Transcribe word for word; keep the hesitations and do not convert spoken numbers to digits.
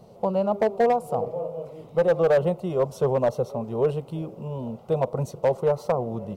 respondendo à população. Vereadora, a gente observou na sessão de hoje que um tema principal foi a saúde.